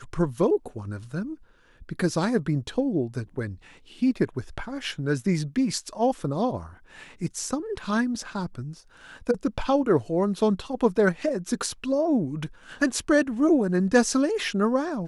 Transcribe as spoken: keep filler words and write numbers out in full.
to provoke one of them, because I have been told that when heated with passion, as these beasts often are, it sometimes happens that the powder horns on top of their heads explode, and spread ruin and desolation around.